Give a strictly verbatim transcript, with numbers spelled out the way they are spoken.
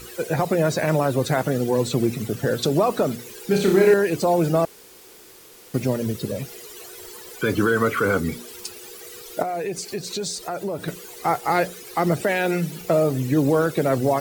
helping us analyze what's happening in the world so we can prepare. So welcome, Mister Ritter. It's always an honor for joining me today. Thank you very much for having me. Uh, it's it's just, uh, look, I, I, I'm a fan of your work, and I've watched